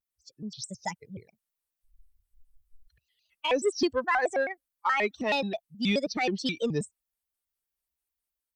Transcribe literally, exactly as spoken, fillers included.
just a second here. As a supervisor, I can view the timesheet in this